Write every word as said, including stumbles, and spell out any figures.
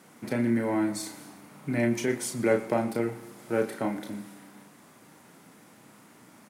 Enemy wines: Name checks, Black Panther, Red Compton.